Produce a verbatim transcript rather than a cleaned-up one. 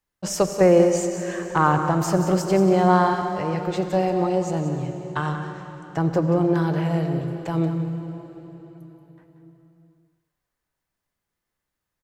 časopis a tam jsem prostě měla, jakože to je moje země a tam to bylo nádherné. Tam